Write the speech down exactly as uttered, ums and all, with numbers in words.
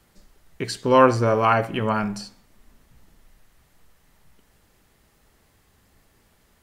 Explore the live event.